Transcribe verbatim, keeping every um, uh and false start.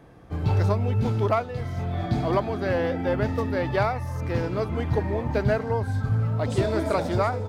Que son muy culturales, hablamos de, de eventos de jazz, que no es muy común tenerlos aquí en nuestra ciudad.